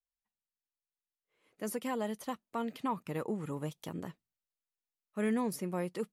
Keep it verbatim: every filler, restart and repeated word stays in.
Den så kallade trappan knakade oroväckande. Har du någonsin varit uppe